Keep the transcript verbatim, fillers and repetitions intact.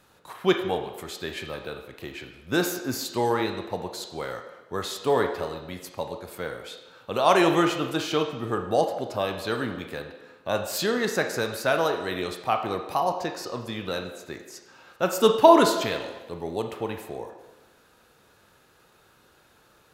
Quick moment for station identification. This is Story in the Public Square, where storytelling meets public affairs. An audio version of this show can be heard multiple times every weekend on Sirius X M Satellite Radio's popular Politics of the United States. That's the POTUS channel, number one twenty-four.